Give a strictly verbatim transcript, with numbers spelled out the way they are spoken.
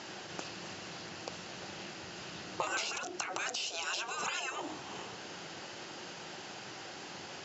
Маршрут Трубач, я живу в раю.